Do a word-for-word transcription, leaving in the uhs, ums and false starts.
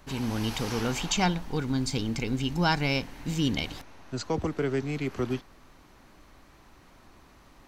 Din monitorul oficial, urmând să intre în vigoare vineri. În scopul prevenirii producerii